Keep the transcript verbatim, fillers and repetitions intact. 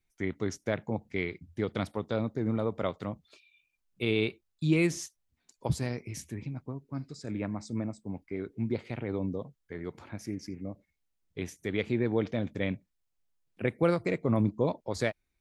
este, puede estar como que tío, transportándote de un lado para otro. Eh, y es, o sea, este, déjenme acuerdo cuánto salía más o menos como que un viaje redondo, te digo por así decirlo, este viaje y de vuelta en el tren. Recuerdo que era económico, o sea,